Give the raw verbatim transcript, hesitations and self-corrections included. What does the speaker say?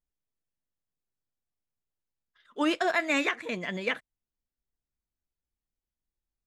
อุ๊ยเอออันเนี้ยอยากเห็นอันเนี้ยอยาก